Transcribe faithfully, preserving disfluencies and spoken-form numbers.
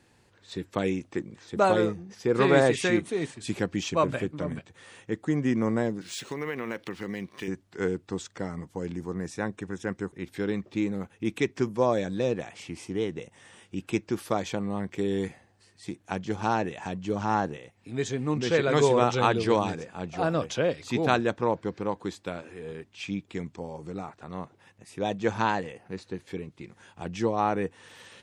Se fai, te, se, Beh, fai se rovesci sì, sì, sì, si capisce vabbè, perfettamente vabbè. E quindi non è, secondo me non è propriamente eh, toscano poi il livornese, anche per esempio il fiorentino, il che tu vuoi allora ci si vede, il che tu fai c'hanno anche sì, a giocare, a giocare. Invece non Invece c'è la gorgia a giocare, a giocare. Ah no, c'è. Si come? Taglia proprio però questa eh, C che è un po' velata, no? Si va a giocare, questo è il fiorentino, a giocare.